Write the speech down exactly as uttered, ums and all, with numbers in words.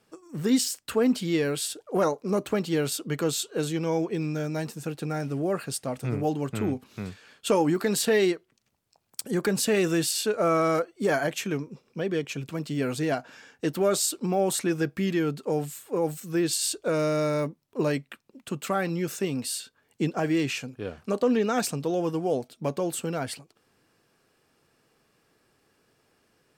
these twenty years, well, not twenty years, because as you know, in uh, nineteen thirty-nine, the war has started, mm. the World War Two. Mm. Mm. So you can say, you can say this, uh, yeah, actually, maybe actually twenty years, yeah. It was mostly the period of, of this, uh, like, to try new things in aviation. Yeah. Not only in Iceland, all over the world, but also in Iceland.